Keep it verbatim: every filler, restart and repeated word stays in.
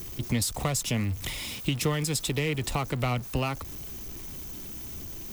Question. He joins us today to talk about black